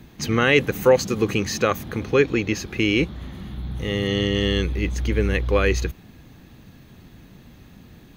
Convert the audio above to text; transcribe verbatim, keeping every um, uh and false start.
It's made the frosted looking stuff completely disappear, and it's given that glazed effect.